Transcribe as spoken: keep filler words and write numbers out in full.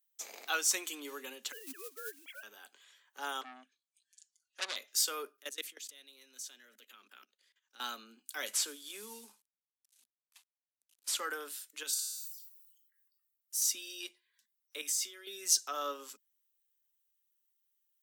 I was thinking you were going to turn into a bird and try that. Um, okay, so as if you're standing in the center of the compound. Um, all right, so you sort of just see a series of